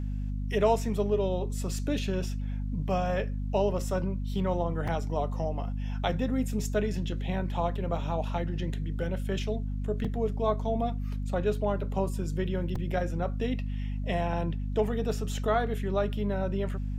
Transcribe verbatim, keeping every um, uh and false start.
It all seems a little suspicious, but all of a sudden he no longer has glaucoma. I did read some studies in Japan talking about how hydrogen could be beneficial for people with glaucoma, so I just wanted to post this video and give you guys an update. And don't forget to subscribe if you're liking uh, the information.